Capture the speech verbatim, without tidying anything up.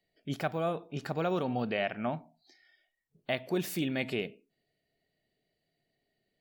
Il, capolav- il capolavoro moderno è quel film che